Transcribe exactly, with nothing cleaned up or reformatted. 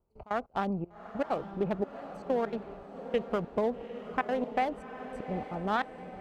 park on Union Road. We have one story for both hiring events. Online.